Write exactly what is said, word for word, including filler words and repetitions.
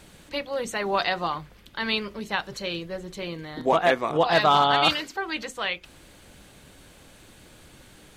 People who say whatever. I mean, without the T. There's a T in there. Whatever. Whatever. whatever. I mean, it's probably just like...